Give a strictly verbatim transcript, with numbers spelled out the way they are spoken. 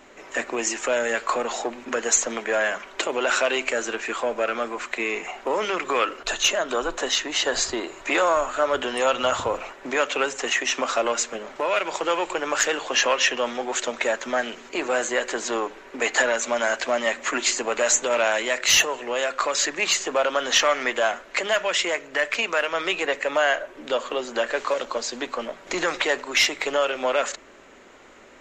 یک وظیفه و یک کار خوب به دستم بیایم. تا بالاخره یکی از رفیقا برای من گفت که او نورگل تا چی اندازه تشویش هستی، بیا غم دنیا رو نخور، بیا تو از تشویش ما خلاص میدم. باور به خدا بکنه من خیلی خوشحال شدم. ما گفتم که حتما این وضعیت زو بهتر از من، حتما یک پول چیزی با دست داره، یک شغل و یک کاسبی چیزی برای من نشان میده که نباشه یک دکی برای من میگیره که من داخل از دکه کار کاسبی کنم. دیدم که یک گوشه کنار ما رفت.